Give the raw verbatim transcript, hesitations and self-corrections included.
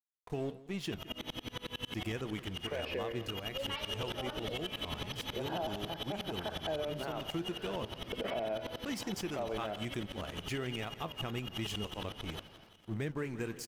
called Vision. Together we can put our love into action to help people of all kinds build or rebuild themselves on the truth of God. Uh, Please consider the part not. you can play during our upcoming Vision-a-thon appeal, remembering that it's